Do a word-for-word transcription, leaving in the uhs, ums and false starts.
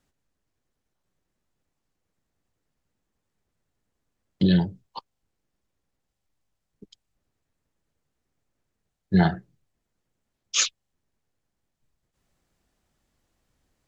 Dạ. Dạ.